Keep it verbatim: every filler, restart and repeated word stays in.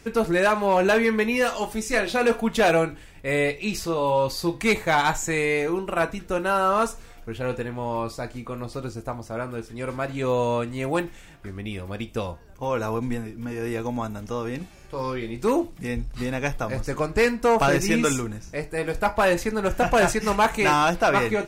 Entonces le damos la bienvenida oficial, ya lo escucharon, eh, hizo su queja hace un ratito nada más, pero ya lo tenemos aquí con nosotros, estamos hablando del señor Mario Ñehuen. Bienvenido, Marito. Hola, buen mediodía, ¿cómo andan? ¿Todo bien? Todo bien, ¿y tú? Bien, bien, acá estamos. Este, contento, padeciendo feliz. El lunes. Este, lo estás padeciendo, lo estás padeciendo más que, no, está más bien. que